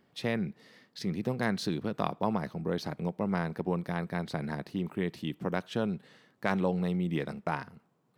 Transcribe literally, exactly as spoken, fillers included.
เช่นสิ่งที่ต้องการสื่อเพื่อตอบเป้าหมายของบริษัทงบประมาณกระบวนการการสรรหาทีม Creative Production การลงในมีเดียต่าง